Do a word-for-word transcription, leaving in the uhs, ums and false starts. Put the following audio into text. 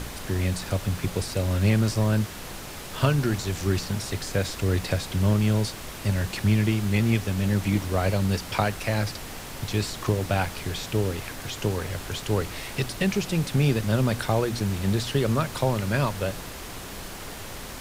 experience helping people sell on Amazon, hundreds of recent success story testimonials in our community, many of them interviewed right on this podcast. Just scroll back here, story after story after story. It's interesting to me that none of my colleagues in the industry, I'm not calling them out, but